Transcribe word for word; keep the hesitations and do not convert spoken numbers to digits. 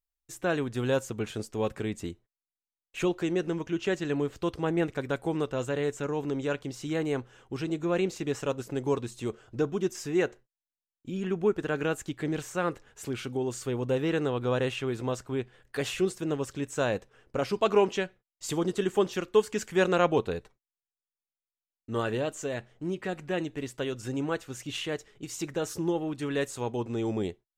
Стали удивляться большинству открытий. Щелкая медным выключателем, мы в тот момент, когда комната озаряется ровным ярким сиянием, уже не говорим себе с радостной гордостью «да будет свет!». И любой петроградский коммерсант, слыша голос своего доверенного, говорящего из Москвы, кощунственно восклицает «прошу погромче! Сегодня телефон чертовски скверно работает!». Но авиация никогда не перестает занимать, восхищать и всегда снова удивлять свободные умы.